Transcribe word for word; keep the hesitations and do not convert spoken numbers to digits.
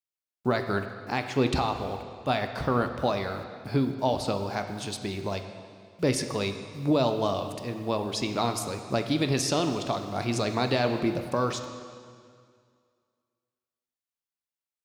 record actually toppled by a current player who also happens to just be like basically well loved and well received, honestly. Like even his son was talking about, he's like, my dad would be the first